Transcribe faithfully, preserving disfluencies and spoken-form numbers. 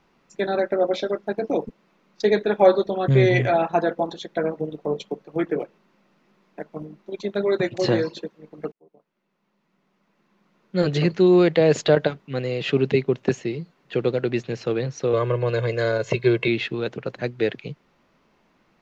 কেনার একটা ব্যাপার স্যাপার থাকে, তো সেক্ষেত্রে হয়তো তোমাকে হুম হুম। আহ, হাজার পঞ্চাশেক টাকার বন্ধু খরচ করতে হইতে পারে। এখন তুমি চিন্তা করে দেখবো আচ্ছা, যে হচ্ছে তুমি কোনটা করবা, না বুঝছো? যেহেতু এটা স্টার্ট আপ মানে শুরুতেই করতেছি, ছোটখাটো বিজনেস হবে, সো আমার মনে হয় না সিকিউরিটি ইস্যু এতটা থাকবে আর কি।